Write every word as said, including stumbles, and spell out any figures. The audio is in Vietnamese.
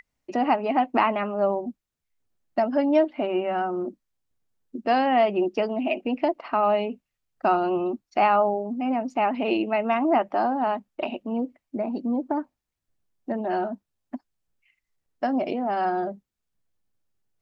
Tớ tham gia hết ba năm luôn. Năm thứ nhất thì uh, tớ dừng chân hẹn khuyến khích thôi, còn sau mấy năm sau thì may mắn là tớ uh, đạt hạng nhất đạt hạng nhất đó, nên là tớ nghĩ là